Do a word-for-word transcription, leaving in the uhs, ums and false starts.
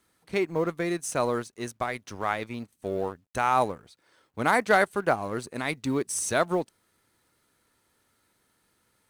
motivated sellers is by driving for dollars. When I drive for dollars, and I do it several